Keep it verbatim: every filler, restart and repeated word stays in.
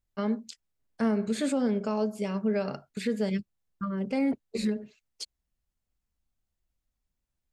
嗯嗯，不是说很高级啊，或者不是怎样啊，但是其实